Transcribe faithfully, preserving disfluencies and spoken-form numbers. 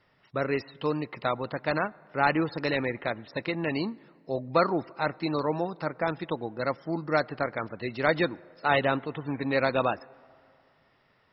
barreessitoonni kitaabota kana raadiyoo sagalee Ameerikaaf ibsa kennaniin ogbarruuf artiin Oromoo tarkaanfii tokko gara fuulduraatti tarkaanfatee jira jedhu. Tsaayidaamxootu Finfinneerraa gabaasa.